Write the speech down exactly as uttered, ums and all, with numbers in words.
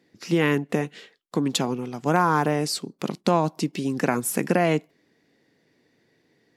Il cliente cominciavano a lavorare su prototipi in gran segreto.